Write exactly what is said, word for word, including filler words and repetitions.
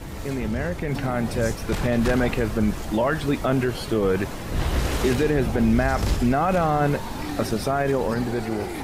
In the American context, the pandemic has been largely understood is that it has been mapped not on a societal or individual